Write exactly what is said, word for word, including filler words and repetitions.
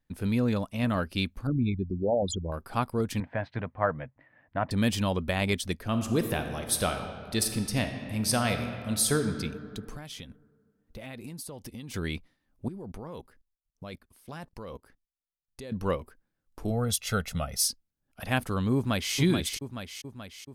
and familial anarchy permeated the walls of our cockroach-infested apartment, not to mention all the baggage that comes with that lifestyle: discontent, anxiety, uncertainty, depression. To add insult to injury, we were broke. Like flat broke. Dead broke. Poor as church mice. I'd have to remove my shoes. My shoe, my shoe, my shoe.